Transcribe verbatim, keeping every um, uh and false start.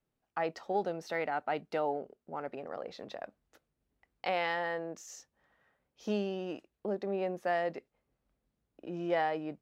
I told him straight up, I don't want to be in a relationship. And he looked at me and said, yeah, you